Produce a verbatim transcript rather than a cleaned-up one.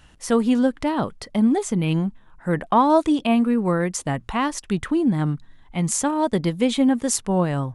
So he looked out, and listening, heard all the angry words that passed between them, and saw the division of the spoil.